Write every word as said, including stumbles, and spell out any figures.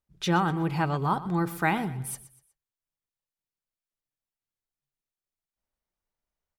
John would have a lot more friends.